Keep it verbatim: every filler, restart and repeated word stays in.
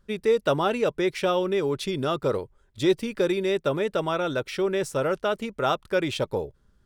એ રીતે તમારી અપેક્ષાઓને ઓછી ન કરો જેથી કરીને તમે તમારા લક્ષ્યોને સરળતાથી પ્રાપ્ત કરી શકો.